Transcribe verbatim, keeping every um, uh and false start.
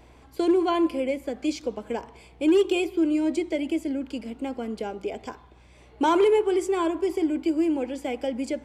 सोनू वानखेड़े सतीश को पकड़ा। इन्हीं के सुनियोजित तरीके से लूट की घटना को अंजाम दिया था। मामले में पुलिस ने आरोपी से लूटी हुई मोटरसाइकिल भी जब्त